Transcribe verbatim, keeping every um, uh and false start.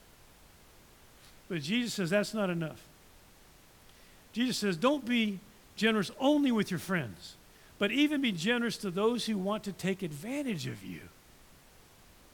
But Jesus says that's not enough. Jesus says don't be generous only with your friends, but even be generous to those who want to take advantage of you.